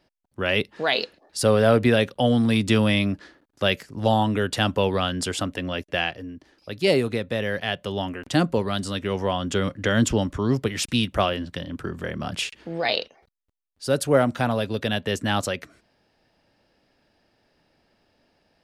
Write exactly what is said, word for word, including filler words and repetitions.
right? Right. So that would be like only doing like longer tempo runs or something like that. And like, yeah, you'll get better at the longer tempo runs and like your overall endurance will improve, but your speed probably isn't going to improve very much. Right. So that's where I'm kind of like looking at this now. It's like,